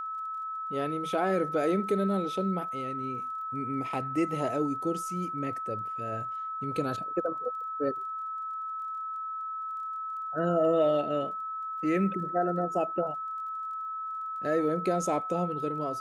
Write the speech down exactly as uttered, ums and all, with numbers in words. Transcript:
يعني مش عارف بقى، يمكن انا علشان مع يعني م- محددها قوي كرسي مكتب، فيمكن عشان كده ما باخدش بالي. اه اه اه اه يمكن فعلا انا صعبتها. ايوه يمكن انا صعبتها من غير ما اقصد.